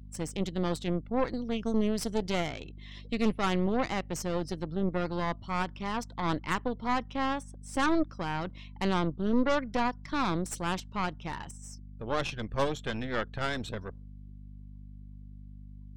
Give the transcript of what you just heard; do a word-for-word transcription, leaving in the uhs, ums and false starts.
Access into the most important legal news of the day. You can find more episodes of the Bloomberg Law Podcast on Apple Podcasts, SoundCloud, and on Bloomberg.com slash podcasts. The Washington Post and New York Times have reported